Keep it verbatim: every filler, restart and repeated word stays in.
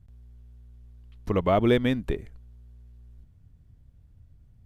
Probablemente.